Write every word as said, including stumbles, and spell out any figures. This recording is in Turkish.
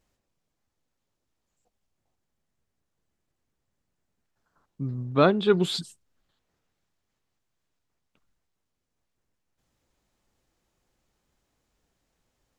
Bence bu sis-